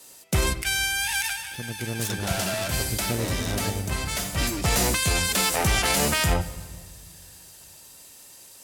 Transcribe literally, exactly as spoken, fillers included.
Son naturales de las regiones tropicales y montañosas.